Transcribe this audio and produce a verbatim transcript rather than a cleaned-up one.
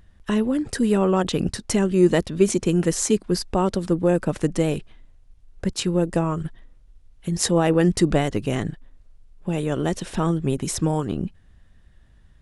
I went to your lodging to tell you that visiting the sick was part of the work of the day, but you were gone, and so I went to bed again, where your letter found me this morning.